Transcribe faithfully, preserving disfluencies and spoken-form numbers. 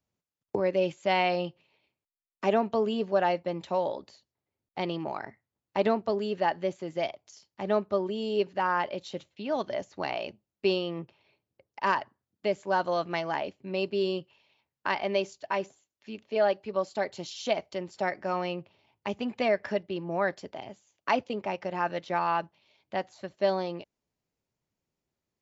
Or they say, I don't believe what I've been told anymore. I don't believe that this is it. I don't believe that it should feel this way, being at this level of my life. Maybe, I, and they, I feel like people start to shift and start going, I think there could be more to this. I think I could have a job that's fulfilling